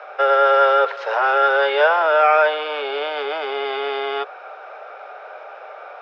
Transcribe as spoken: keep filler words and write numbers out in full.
يا عين